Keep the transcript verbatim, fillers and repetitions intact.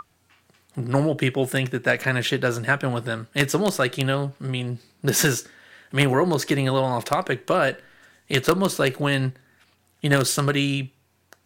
normal people think that that kind of shit doesn't happen with them. It's almost like, you know, I mean, this is, I mean, we're almost getting a little off topic, but it's almost like when, you know, somebody